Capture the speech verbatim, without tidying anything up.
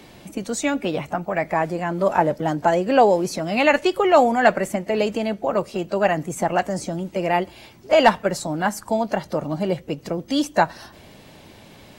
institución que ya están por acá llegando a la planta de Globovisión. En el artículo uno, la presente ley tiene por objeto garantizar la atención integral de las personas con trastornos del espectro autista.